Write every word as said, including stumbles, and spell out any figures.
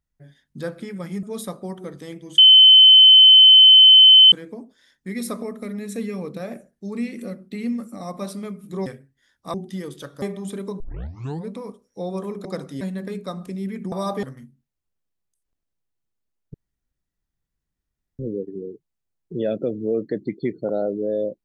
जबकि वहीं वो सपोर्ट करते हैं एक दूसरे को, क्योंकि सपोर्ट करने से ये होता है पूरी टीम आपस में ग्रो है, उठती है उस चक्कर, एक दूसरे को ग्रोगे तो ओवरऑल करती है, कहीं ना कहीं कंपनी भी डूबा पे में। वही वही। यहाँ का वर्क एथिक ही खराब है।